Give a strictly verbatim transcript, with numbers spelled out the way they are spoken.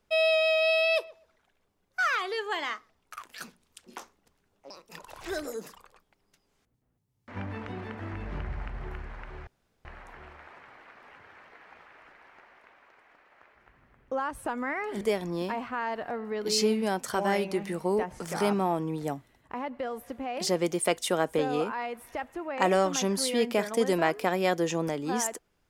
Ah, le voilà. Le dernier, j'ai eu un travail de bureau vraiment ennuyant. J'avais des factures à payer, alors je me suis écartée de ma carrière de journaliste